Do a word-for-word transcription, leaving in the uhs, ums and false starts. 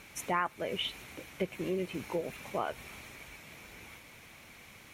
established the community golf club.